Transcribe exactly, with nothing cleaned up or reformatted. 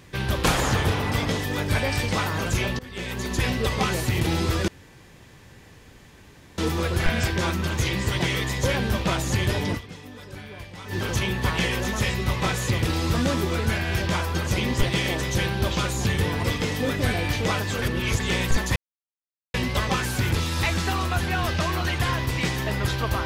Adesso sparo.